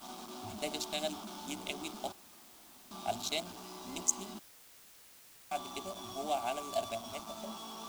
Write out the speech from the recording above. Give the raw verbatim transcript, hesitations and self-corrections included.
محتاج اشتغل كتير قوي الفترة علشان نفسي بعد كده هو على الاربعينات مثلا